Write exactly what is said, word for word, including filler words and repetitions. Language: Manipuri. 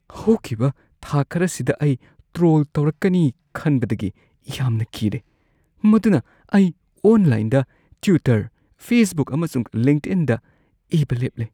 ꯍꯧꯈꯤꯕ ꯊꯥ ꯈꯔꯁꯤꯗ ꯑꯩ ꯇ꯭ꯔꯣꯜ ꯇꯧꯔꯛꯀꯅꯤ ꯈꯟꯕꯗꯒꯤ ꯌꯥꯝꯅ ꯀꯤꯔꯦ, ꯃꯗꯨꯅ ꯑꯩ ꯑꯣꯟꯂꯥꯏꯟꯗ ꯇ꯭ꯋꯤꯇꯔ, ꯐꯦꯁꯕꯨꯛ ꯑꯃꯁꯨꯡ ꯂꯤꯡꯛꯏꯟꯗ ꯏꯕ ꯂꯦꯞꯂꯦ꯫